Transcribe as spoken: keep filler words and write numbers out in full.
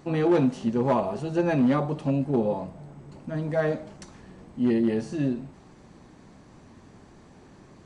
没有问题的话，说真的，你要不通过、哦，那应该也也是。